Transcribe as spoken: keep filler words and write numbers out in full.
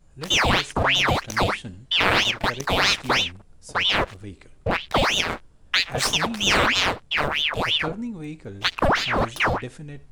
Let's establish condition for correctly steering such a vehicle. As any vehicle, a turning vehicle has a definite